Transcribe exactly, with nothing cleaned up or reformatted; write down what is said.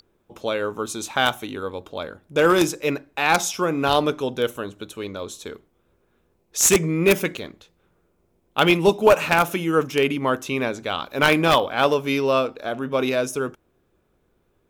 player versus half a year of a player. There is an astronomical difference between those two. Significant. I mean, look what half a year of J D Martinez got. And I know, Al Avila, everybody has their...